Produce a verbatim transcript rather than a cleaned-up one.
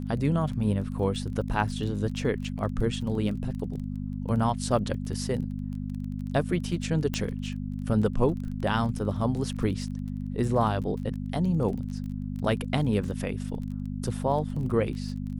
I do not mean, of course, that the pastors of the church are personally impeccable or not subject to sin. Every teacher in the church, from the Pope down to the humblest priest, is liable at any moment, like any of the faithful, to fall from grace